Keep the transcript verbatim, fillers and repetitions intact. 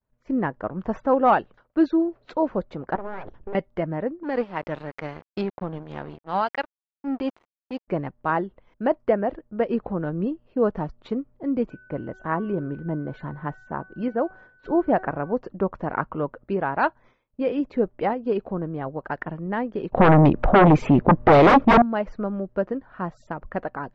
ሲናገሩም ተስተውለዋል። ብዙ ጽሑፎችም ቀርበዋል። መደመርን መርህ ያደረገ ኢኮኖሚያዊ መዋቅር እንዴት ይገነባል? መደመር በኢኮኖሚ ህይወታችን እንዴት ይገለጻል? የሚል መነሻን ሐሳብ ይዘው ጽሑፍ ያቀረቡት ዶክተር አክሎግ ቢራራ የኢትዮጵያ የኢኮኖሚ አወቃቀርና የኢኮኖሚ ፖሊሲ ጉዳይ ላይ የማይስማሙበትን ሐሳብ ከተቃቀ